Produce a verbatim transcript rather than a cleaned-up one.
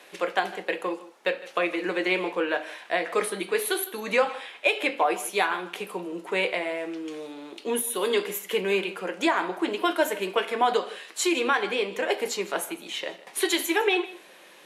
importante per, per poi lo vedremo col eh, corso di questo studio, e che poi sia anche comunque ehm, un sogno che, che noi ricordiamo, quindi qualcosa che in qualche modo ci rimane dentro e che ci infastidisce. Successivamente